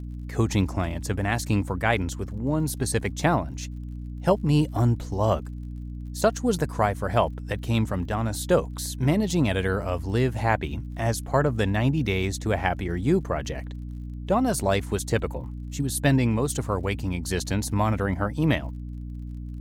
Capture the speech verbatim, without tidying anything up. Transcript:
Coaching clients have been asking for guidance with one specific challenge: help me unplug. Such was the cry for help that came from Donna Stokes, managing editor of Live Happy, as part of the ninety days to a Happier You project. Donna's life was typical. She was spending most of her waking existence monitoring her email.